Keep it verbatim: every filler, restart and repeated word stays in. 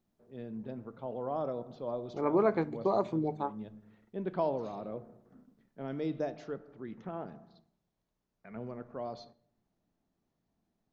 in Denver, Colorado, and so I was أنا بقول لك traveling from بتوقف في Western المتعة. Pennsylvania into Colorado, and I made that trip three times. And I went across